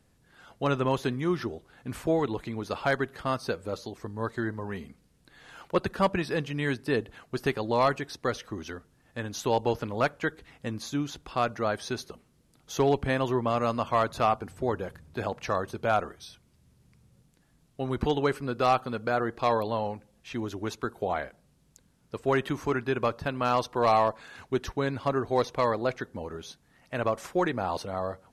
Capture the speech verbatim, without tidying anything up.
One of the most unusual and forward-looking was the hybrid concept vessel from Mercury Marine. What the company's engineers did was take a large express cruiser and install both an electric and Zeus pod drive system. Solar panels were mounted on the hardtop and foredeck to help charge the batteries. When we pulled away from the dock on the battery power alone, she was whisper quiet. The forty-two footer did about ten miles per hour with twin one hundred horsepower electric motors and about forty miles an hour